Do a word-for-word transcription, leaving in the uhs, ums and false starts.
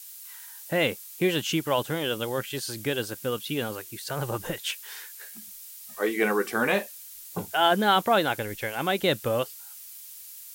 hey, here's a cheaper alternative that works just as good as a Philips Hue. And I was like, you son of a bitch. Are you going to return it? Uh, no, I'm probably not going to return it. I might get both.